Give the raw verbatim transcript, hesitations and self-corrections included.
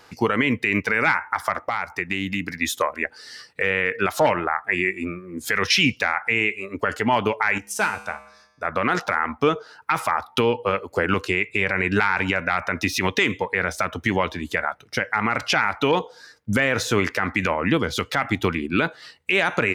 sicuramente entrerà a far parte dei libri di storia. Eh, la folla inferocita e in qualche modo aizzata da Donald Trump ha fatto eh, quello che era nell'aria da tantissimo tempo, era stato più volte dichiarato, cioè ha marciato verso il Campidoglio, verso Capitol Hill, e ha preso